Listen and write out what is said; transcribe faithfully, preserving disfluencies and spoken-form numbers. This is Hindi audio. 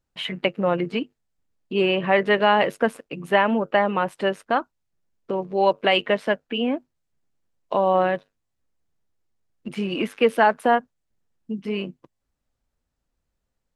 टेक्नोलॉजी, ये हर जगह इसका एग्जाम होता है मास्टर्स का, तो वो अप्लाई कर सकती हैं। और जी इसके साथ साथ, जी